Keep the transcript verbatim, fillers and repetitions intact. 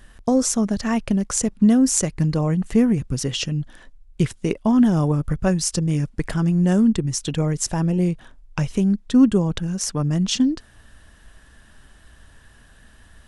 Also that I can accept no second or inferior position. If the honour were proposed to me of becoming known to Mister Dorrit's family, I think two daughters were mentioned.